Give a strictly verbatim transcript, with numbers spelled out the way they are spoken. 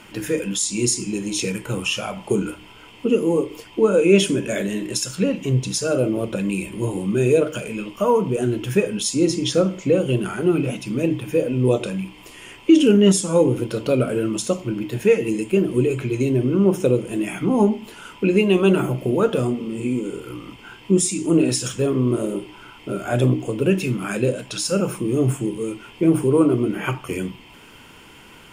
التفاعل السياسي الذي شاركه الشعب كله، ويشمل إعلان الاستقلال انتصارا وطنيا، وهو ما يرقى إلى القول بأن التفاعل السياسي شرط لا غنى عنه لاحتمال التفاعل الوطني. يجد الناس صعوبة في التطلع إلى المستقبل بتفاعل إذا كان أولئك الذين من المفترض أن يحموهم والذين منحوا قوتهم يسيئون استخدام عدم قدرتهم على التصرف وينفرون من حقهم.